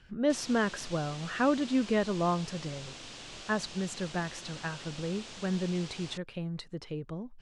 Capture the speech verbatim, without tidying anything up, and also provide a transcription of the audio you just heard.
"Miss Maxwell, how did you get along today?" asked Mister Baxter affably when the new teacher came to the table.